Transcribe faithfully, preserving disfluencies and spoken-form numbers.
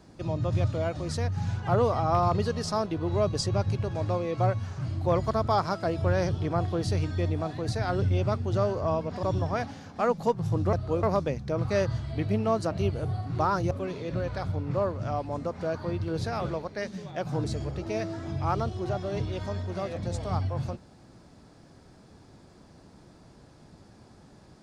মণ্ডপ ইয়াত তৈয়াৰ কৰিছে আৰু আমি যদি চাওঁ ডিব্ৰুগড়ৰ বেছিভাগ কিন্তু মণ্ডপ এইবাৰ কলকাতাৰ পৰা অহা কাৰিকৰে নিৰ্মাণ কৰিছে, শিল্পীয়ে নিৰ্মাণ কৰিছে আৰু এইভাগ পূজাও বৰ্তমান নহয় আৰু খুব সুন্দৰ পৰিভাৱে তেওঁলোকে বিভিন্ন জাতিৰ বাঁহ ইয়াত কৰি এইদৰে এটা সুন্দৰ মণ্ডপ তৈয়াৰ কৰি লৈছে আৰু লগতে এক শুনিছে। গতিকে আন আন পূজাৰ দৰে এইখন পূজাও যথেষ্ট আকৰ্ষণ।